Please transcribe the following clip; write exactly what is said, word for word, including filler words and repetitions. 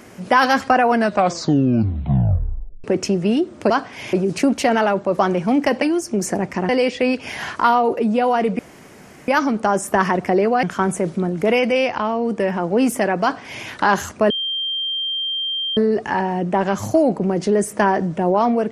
دغه خبرونه تاسو په ټي وي په یوټیوب چینل او په باندې هم کته یوز موږ سره کارول شي او یو عربي یا هم تاسو ته هر کله وای خان صاحب ملګری دی او د هغوی سره به خپل دغه خوږ مجلس ته دوام ورکړي